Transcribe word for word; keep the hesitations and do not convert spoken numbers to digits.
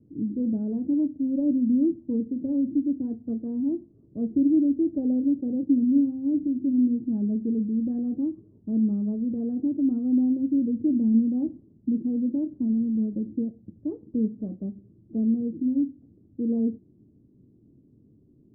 जो डाला था वो पूरा रिड्यूस हो चुका है, उसी के साथ पका है। और फिर भी देखिए कलर में फ़र्क नहीं आया है, क्योंकि हमने इसमें आधा किलो दूध डाला था और मावा भी डाला था। तो मावा डालने से देखिए दानेदार दिखाई देता है, खाने में बहुत अच्छा इसका टेस्ट आता है। तो मैं इसमें इलायची